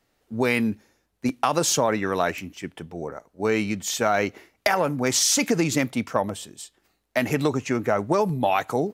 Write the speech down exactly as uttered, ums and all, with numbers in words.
when the other side of your relationship to Border, where you'd say, Alan, we're sick of these empty promises. And he'd look at you and go, well, Michael,